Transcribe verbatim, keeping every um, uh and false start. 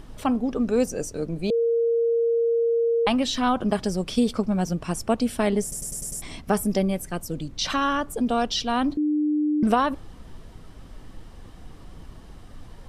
von Gut und Böse ist irgendwie. Eingeschaut und dachte so, okay, ich gucke mir mal so ein paar Spotify-Lists. Was sind denn jetzt gerade so die Charts in Deutschland? War